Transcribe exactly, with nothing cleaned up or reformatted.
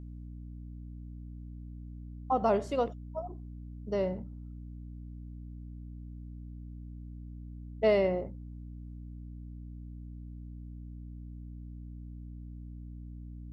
아, 날씨가 추워? 네. 네.